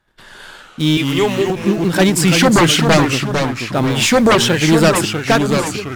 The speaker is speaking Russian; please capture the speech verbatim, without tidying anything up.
И в нем могут находиться еще больше банков, там еще больше организаций. Как